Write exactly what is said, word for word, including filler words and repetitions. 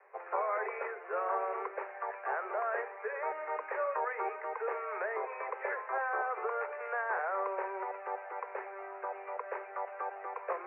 Party's on, and I think I'll wreak some major havoc now.